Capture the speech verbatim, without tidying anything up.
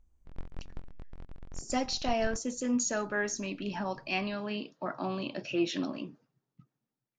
Such diocesan sobors may be held annually or only occasionally.